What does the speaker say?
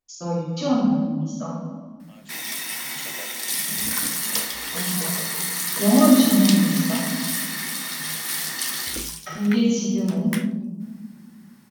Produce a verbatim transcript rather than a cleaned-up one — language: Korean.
너 유치원 다니고 있어? 아, 저 유치원 어, 영어 유치원 다니고 있어? 그게 지금